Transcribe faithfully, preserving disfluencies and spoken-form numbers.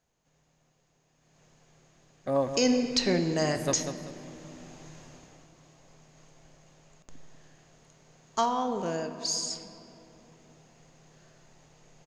اه internet بالظبط. olives